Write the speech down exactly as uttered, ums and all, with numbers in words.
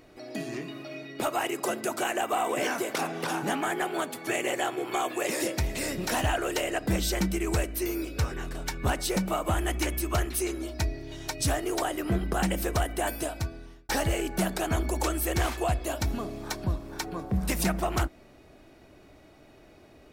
Pabari kontokala bawete namana mwatuperera mu mawete nkaralolela patient ri waiting bachepa bana teti bantinyi jani wali mumpale fe batata kare itaka na nkokonze na kwata tefya pama